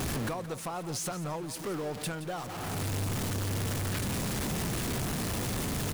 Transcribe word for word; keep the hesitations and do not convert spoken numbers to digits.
God the Father, Son, and Holy Spirit all turned out.